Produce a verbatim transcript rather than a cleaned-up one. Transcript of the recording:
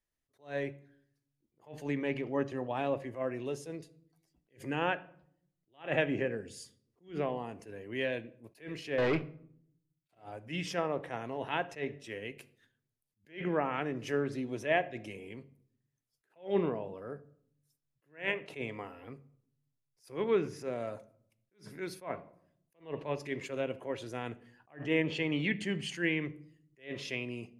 play. Hopefully make it worth your while if you've already listened. If not, a lot of heavy hitters. Who was all on today? We had well, Tim Shea, uh, the Sean O'Connell, Hot Take Jake, Big Ron in Jersey was at the game, Cone Roller, Grant came on. So it was, uh, it was, it was fun. Fun little post-game show. That, of course, is on our Dan Shaney YouTube stream. Dan Shaney